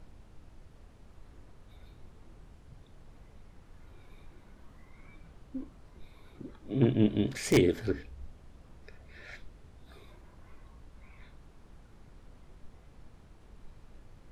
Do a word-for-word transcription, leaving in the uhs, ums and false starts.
Mm, mm, mm, sì, perché-